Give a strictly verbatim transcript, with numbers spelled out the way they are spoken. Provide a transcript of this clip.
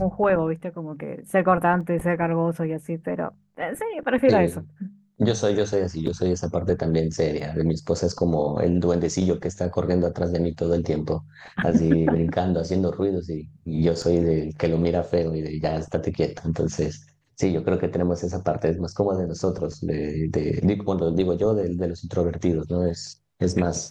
un juego, ¿viste? Como que ser cortante, ser cargoso y así, pero eh, sí, prefiero eso. Sí. Yo soy, yo soy así, yo soy esa parte también seria. De mi esposa es como el duendecillo que está corriendo atrás de mí todo el tiempo, así brincando, haciendo ruidos y, y yo soy del que lo mira feo y de ya, estate quieto. Entonces, sí, yo creo que tenemos esa parte, es más como de nosotros, de, de, digo, bueno, digo yo, de, de los introvertidos, ¿no? Es, es más